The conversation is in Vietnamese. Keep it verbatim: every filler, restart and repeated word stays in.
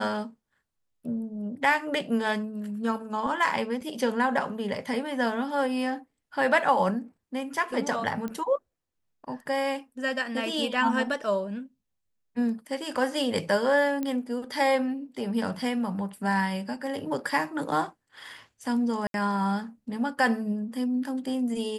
đang định nhòm ngó lại với thị trường lao động thì lại thấy bây giờ nó hơi hơi bất ổn nên chắc phải Đúng chậm rồi. lại một chút. Ok. Giai đoạn Thế này thì thì đang hơi bất ổn. ừ, thế thì có gì để tớ nghiên cứu thêm, tìm hiểu thêm ở một vài các cái lĩnh vực khác nữa. Xong rồi uh, nếu mà cần thêm thông tin gì